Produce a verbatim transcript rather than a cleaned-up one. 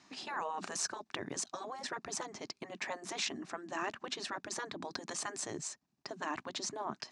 The hero of the sculptor is always represented in a transition from that which is representable to the senses to that which is not.